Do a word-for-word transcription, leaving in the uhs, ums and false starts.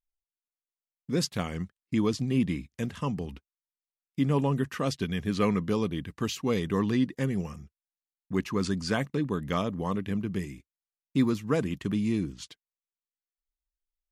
This time he was needy and humbled. He no longer trusted in his own ability to persuade or lead anyone, which was exactly where God wanted him to be. He was ready to be used.